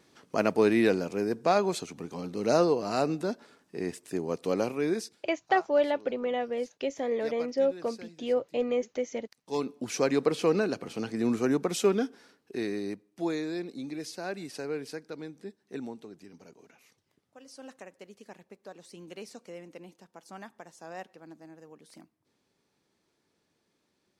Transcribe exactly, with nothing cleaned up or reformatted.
Van a poder ir a la red de pagos, a Supermercado El Dorado, a Anda, este, o a todas las redes. Esta fue la primera vez que San Lorenzo compitió en este certamen. Con usuario persona, las personas que tienen un usuario persona eh, pueden ingresar y saber exactamente el monto que tienen para cobrar. ¿Cuáles son las características respecto a los ingresos que deben tener estas personas para saber que van a tener devolución?